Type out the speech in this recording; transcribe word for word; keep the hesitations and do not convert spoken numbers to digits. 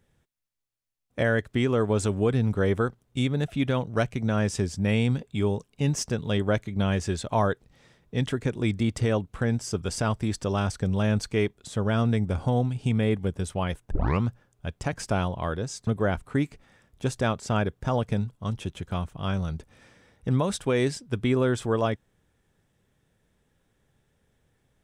Eric Beeler was a wood engraver. Even if you don't recognize his name, you'll instantly recognize his art. Intricately detailed prints of the southeast Alaskan landscape surrounding the home he made with his wife, Pam, a textile artist, McGrath Creek, just outside of Pelican on Chichagof Island. In most ways, the Beelers were like